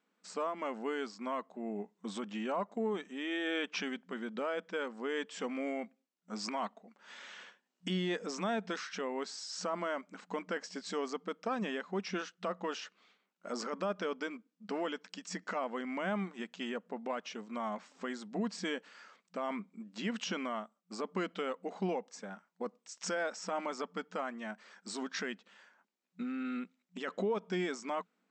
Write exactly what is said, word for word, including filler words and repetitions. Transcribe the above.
саме ви знаку зодіаку і чи відповідаєте ви цьому знаку. І знаєте що, ось саме в контексті цього запитання я хочу також згадати один доволі такий цікавий мем, який я побачив на Фейсбуці. Там дівчина запитує у хлопця, от це саме запитання звучить, якого ти знаку